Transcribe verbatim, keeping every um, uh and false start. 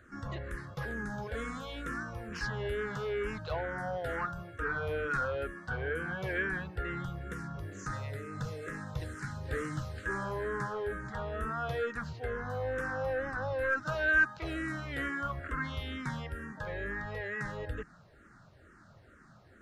Sit on the burning sand, they provide for the pilgrim band.